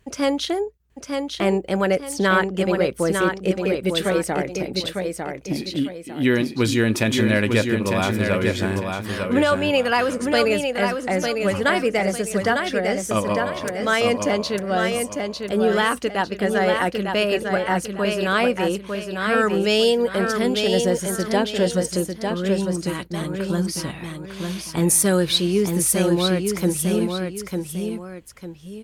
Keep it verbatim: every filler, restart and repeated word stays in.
attention. Attention. And and when it's not and, giving great voice, it, it, it betrays our attention. It betrays our attention. Your, was your intention there to get people to laugh? Is that what you're saying? No, meaning that I was explaining as Poison Ivy, that as a seductress. My intention was, my intention and you laughed at that because I conveyed as Poison Ivy, her main intention as a seductress was to bring that man closer. And so if she used the same words, come here, come here.